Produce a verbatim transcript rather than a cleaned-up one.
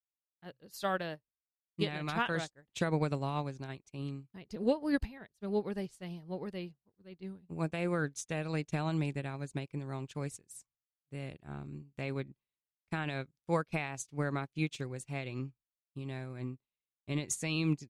uh, start a getting no, a my track first record? Trouble with the law was nineteen. nineteen. What were your parents? I mean, what were they saying? What were they? What were they doing? Well, they were steadily telling me that I was making the wrong choices. That um, they would kind of forecast where my future was heading, you know, and and it seemed